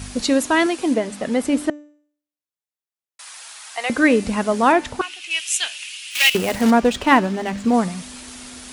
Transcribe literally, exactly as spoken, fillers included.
but she was finally convinced that Missy and agreed to have a large quantity of soot ready at her mother's cabin the next morning.